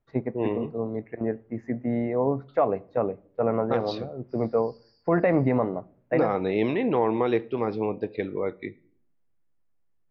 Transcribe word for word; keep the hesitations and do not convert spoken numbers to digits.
সেক্ষেত্রে হুম। কিন্তু মিড রেঞ্জের পিসি দিয়েও চলে চলে চলে না যে এমন আচ্ছা। না, তুমি তো ফুল টাইম গেমার না, তাই না? না না, এমনি নর্মাল একটু মাঝে মধ্যে খেলবো আর কি।